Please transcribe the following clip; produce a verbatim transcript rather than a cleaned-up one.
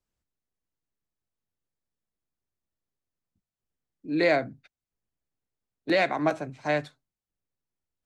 لعب لعب عامة في حياته.